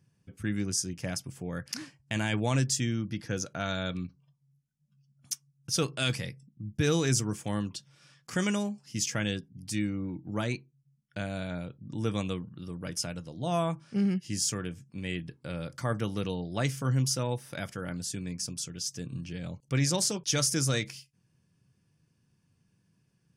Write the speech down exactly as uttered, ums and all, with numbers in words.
previously cast before, and I wanted to because um so okay Bill is a reformed criminal. He's trying to do right, uh live on the the right side of the law. Mm-hmm. He's sort of made uh carved a little life for himself after, I'm assuming, some sort of stint in jail, but he's also just as like